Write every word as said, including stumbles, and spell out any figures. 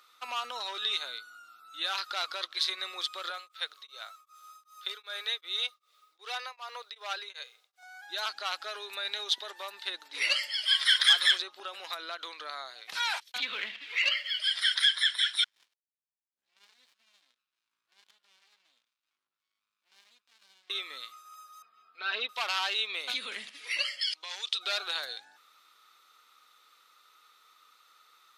मानो होली है, यह कहकर किसी ने मुझ पर रंग फेंक दिया। फिर मैंने भी बुरा न मानो दिवाली है, यह कहकर मैंने उस पर बम फेंक दिया। आज मुझे पूरा मोहल्ला ढूंढ रहा है। में नहीं पढ़ाई में बहुत दर्द है।